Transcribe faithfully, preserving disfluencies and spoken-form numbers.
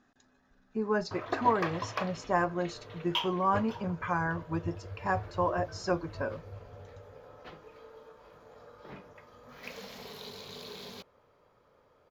He was victorious and established the Fulani Empire with its capital at Sokoto.